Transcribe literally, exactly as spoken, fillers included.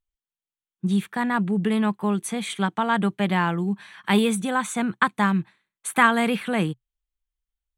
Dívka na bublinokolce šlapala do pedálů a jezdila sem a tam, stále rychleji.